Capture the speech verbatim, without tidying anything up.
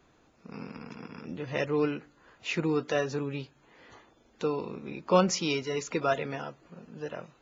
जो है रोल शुरू होता है ज़रूरी, तो कौन सी एज है, इसके बारे में आप ज़रा